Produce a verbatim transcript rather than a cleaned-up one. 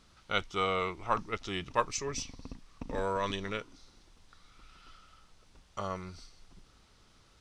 at uh, hard at the department stores or on the internet. Um,